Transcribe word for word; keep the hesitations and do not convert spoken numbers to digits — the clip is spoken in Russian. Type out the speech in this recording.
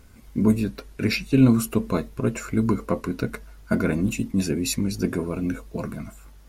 будет решительно выступать против любых попыток ограничить независимость договорных органов.